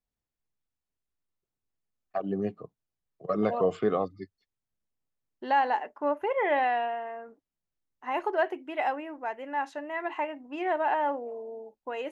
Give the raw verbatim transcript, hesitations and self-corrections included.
حل ميك اب ولا هو كوافير قصدك؟ لا لا كوافير آه، هياخد وقت كبير قوي، وبعدين عشان نعمل حاجة كبيرة بقى وكويسة